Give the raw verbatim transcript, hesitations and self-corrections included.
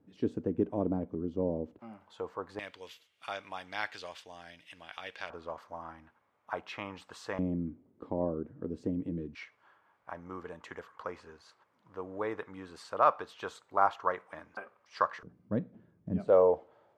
It's just that they get automatically resolved. Mm. So for example, if I, my Mac is offline and my iPad is offline, I change the same card or the same image. I move it in two different places. The way that Muse is set up, it's just last write wins structure, right? And yep. so